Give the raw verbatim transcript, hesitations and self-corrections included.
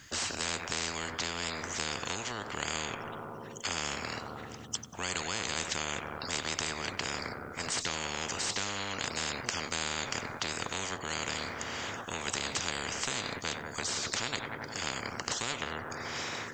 that they were doing the Overgrout um, right away. I thought maybe they would um, install the stone and then come back and do the overgrouting over the entire thing. But what's kind of um, clever